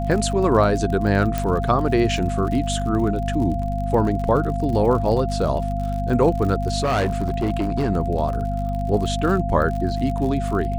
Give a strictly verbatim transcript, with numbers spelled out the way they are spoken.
Hence will arise a demand for accommodation for each screw in a tube, forming part of the lower hull itself, and open at the side for the taking in of water, while the stern part is equally free.